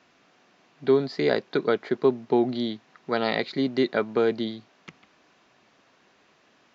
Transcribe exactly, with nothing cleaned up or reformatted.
don't say I took A triple bogey when I actually did A birdie